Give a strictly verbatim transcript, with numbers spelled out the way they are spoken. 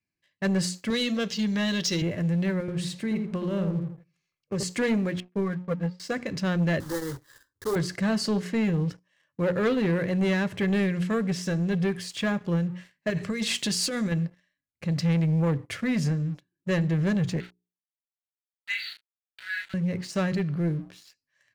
and the stream of humanity and the narrow street below, a stream which poured for the second time that day towards Castle Field, where earlier in the afternoon Ferguson, the Duke's chaplain, had preached a sermon containing more treason than divinity. Excited groups